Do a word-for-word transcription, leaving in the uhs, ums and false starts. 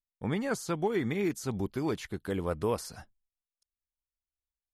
У меня с собой имеется бутылочка кальвадоса».